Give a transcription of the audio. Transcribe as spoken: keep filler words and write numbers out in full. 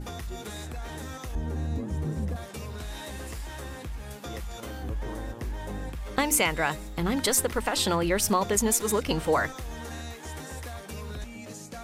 I'm Sandra, and I'm just the professional your small business was looking for.